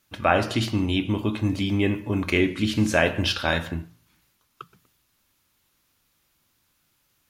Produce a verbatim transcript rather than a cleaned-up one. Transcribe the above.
mit weißlichen Nebenrückenlinien und gelblichen Seitenstreifen.